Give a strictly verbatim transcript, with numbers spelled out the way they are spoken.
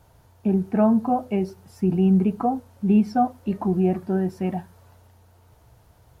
El tronco es cilíndrico, liso y cubierto de cera.